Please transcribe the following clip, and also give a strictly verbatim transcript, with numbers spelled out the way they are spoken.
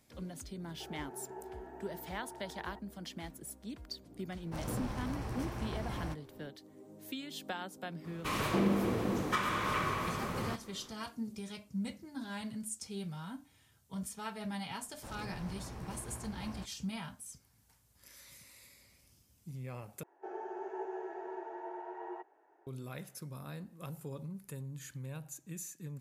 um das Thema Schmerz. Du erfährst, welche Arten von Schmerz es gibt, wie man ihn messen kann und wie er behandelt wird. Viel Spaß beim Hören. Ich habe gedacht, wir starten direkt mitten rein ins Thema. Und zwar wäre meine erste Frage an dich, was ist denn eigentlich Schmerz? Ja, das ist so leicht zu beantworten, denn Schmerz ist im